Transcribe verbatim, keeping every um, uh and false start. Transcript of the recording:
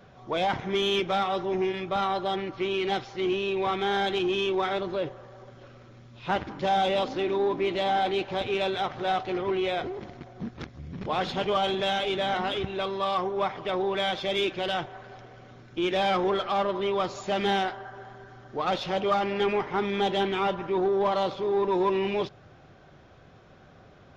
ويحمي بعضهم بعضا في نفسه وماله وعرضه حتى يصلوا بذلك إلى الأخلاق العليا. وأشهد أن لا إله إلا الله وحده لا شريك له إله الأرض والسماء، وأشهد أن محمدًا عبده ورسوله المصطفى